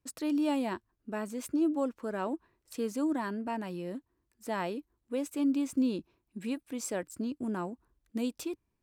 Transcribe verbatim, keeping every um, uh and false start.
अस्ट्रेलियाया बाजिस्नि बलफोराव सेजौ रान बानायो, जाय वेस्ट इन्दिजनि भिभ रिचार्ड्सनि उनाव नैथि।